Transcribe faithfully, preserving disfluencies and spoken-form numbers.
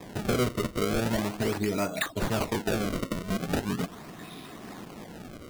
mujeres torturadas, mujeres violadas, o sea, porque